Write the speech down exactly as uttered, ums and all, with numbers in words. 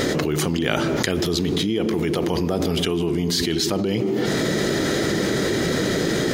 Apoio familiar. Quero transmitir, aproveitar a oportunidade de onde tem os ouvintes que ele está bem.